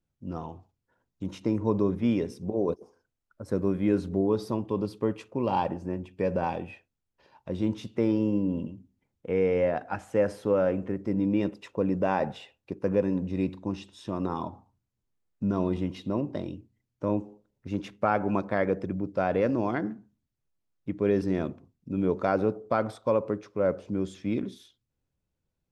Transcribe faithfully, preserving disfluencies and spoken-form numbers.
Não. A gente tem rodovias boas. As rodovias boas são todas particulares, né, de pedágio. A gente tem é, acesso a entretenimento de qualidade, que está garantindo direito constitucional. Não, a gente não tem. Então, a gente paga uma carga tributária enorme. E, por exemplo, no meu caso, eu pago escola particular para os meus filhos,